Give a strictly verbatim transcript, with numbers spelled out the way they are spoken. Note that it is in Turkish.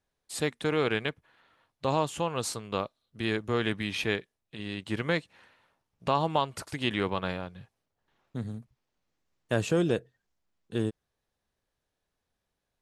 sektörü öğrenip daha sonrasında bir böyle bir işe e, girmek daha mantıklı geliyor bana yani. Hı hı. Ya şöyle,